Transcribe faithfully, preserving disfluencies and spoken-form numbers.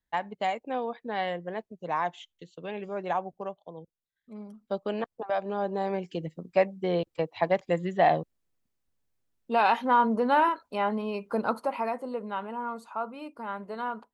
الألعاب بتاعتنا، واحنا البنات ما تلعبش، الصبيان اللي بيقعدوا يلعبوا كورة وخلاص. مم. فكنا احنا بقى بنقعد نعمل كده، فبجد كانت حاجات لذيذة قوي. لا احنا عندنا يعني كان اكتر حاجات اللي بنعملها انا واصحابي، كان عندنا